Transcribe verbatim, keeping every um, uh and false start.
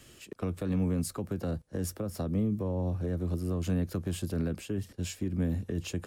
kolokwialnie mówiąc, kopyta z pracami, bo ja wychodzę z założenia, kto pierwszy, ten lepszy. Też firmy czy